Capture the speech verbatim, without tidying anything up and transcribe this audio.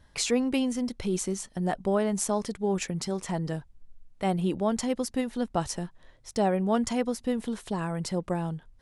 String beans into pieces and let boil in salted water until tender. Then heat one tablespoonful of butter, stir in one tablespoonful of flour until brown.